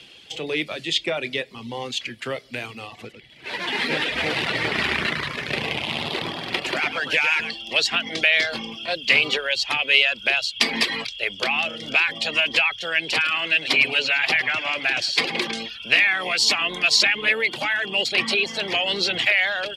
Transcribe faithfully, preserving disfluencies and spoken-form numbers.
to leave. I just got to get my monster truck down off of it. Trapper Jack was hunting bear, a dangerous hobby at best. They brought him back to the doctor in town, and he was a heck of a mess. There was some assembly required, mostly teeth and bones and hair.